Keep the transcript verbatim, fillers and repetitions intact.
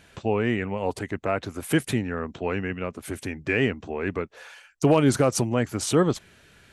employee, and I'll take it back to the fifteen-year employee, maybe not the fifteen-day employee, but the one who's got some length of service